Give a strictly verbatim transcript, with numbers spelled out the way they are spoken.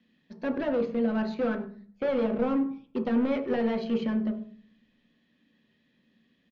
Està previst fer la versió en C D ROM i també la de seixanta.